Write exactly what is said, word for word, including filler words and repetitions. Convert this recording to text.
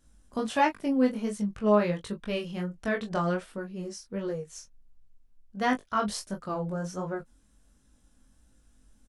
contracting with his employer to pay him thirty dollars for his release. That obstacle was overcome.